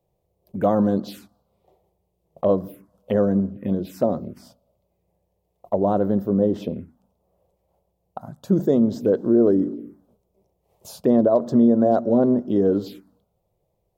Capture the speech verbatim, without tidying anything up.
garments of Aaron and his sons. A lot of information. Uh, two things that really stand out to me in that. One is